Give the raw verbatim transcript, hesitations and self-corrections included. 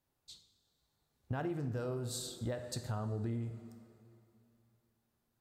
Not even those yet to come will be